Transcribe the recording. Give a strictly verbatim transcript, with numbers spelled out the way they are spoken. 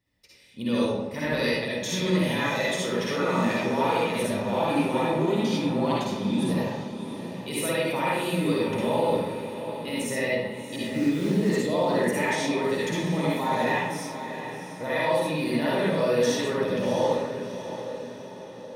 You know, kind of a, a two and a half extra return on that. Why, as a body, why wouldn't you want to use that? It's like if I gave you a dollar and said, if you use this dollar, it's actually worth a two point five x. But I also give you another dollar that's worth a dollar.